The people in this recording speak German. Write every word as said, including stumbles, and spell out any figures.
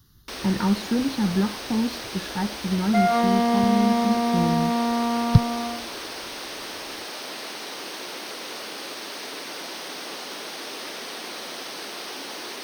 Ein ausführlicher Blogpost beschreibt die neu hinzugekommenen Funktionen.